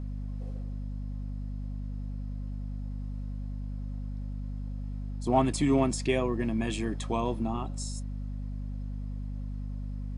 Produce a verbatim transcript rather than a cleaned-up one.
So on the two to one scale, we're going to measure twelve knots.